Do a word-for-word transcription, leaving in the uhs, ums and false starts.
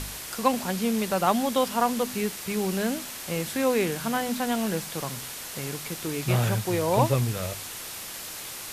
그건 관심입니다. 나무도 사람도 비, 비오는 예, 수요일 하나님 찬양 레스토랑 네, 이렇게 또 얘기해 아, 주셨고요. 감사합니다.